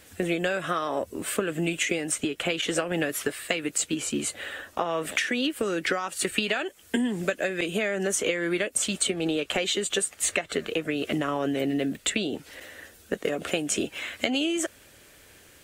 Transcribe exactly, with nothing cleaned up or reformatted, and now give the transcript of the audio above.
Because we know how full of nutrients the acacias are. We know it's the favorite species of tree for the giraffes to feed on. But over here in this area, we don't see too many acacias, just scattered every now and then and in between. But there are plenty. And these